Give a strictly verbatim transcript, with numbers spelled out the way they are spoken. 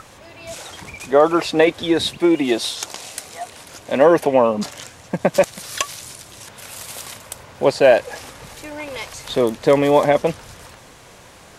Gartersnakeus foodius. Yep. An earthworm. What's that? Two ringnecks. So tell me what happened.